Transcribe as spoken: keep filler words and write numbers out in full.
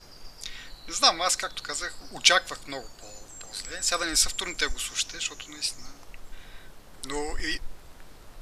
Не знам, аз както казах, очаквах много по-зле. Сега да не са вторните го слушате, защото наистина... Но и